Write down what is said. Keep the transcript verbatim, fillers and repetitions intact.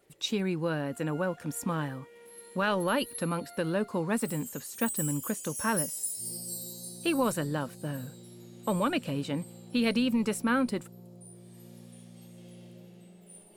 cheery words and a welcome smile, well-liked amongst the local residents of Streatham and Crystal Palace. He was a love, though. On one occasion, he had even dismounted